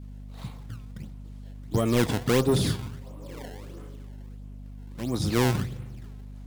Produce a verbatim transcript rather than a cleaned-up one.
Boa noite a todos. Vamos ler